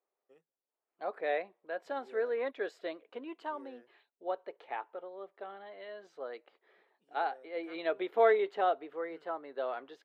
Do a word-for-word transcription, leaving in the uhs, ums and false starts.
Okay, that sounds yeah. really interesting. Can you tell yeah. me what the capital of Ghana is? Like, yeah, uh, you know, before you tell before you tell me though, I'm just